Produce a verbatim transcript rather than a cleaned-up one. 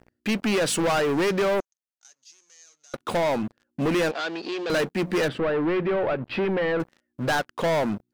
p p s y radio at gmail dot com. Muli ang aming email ay p p s y radio at gmail dot com.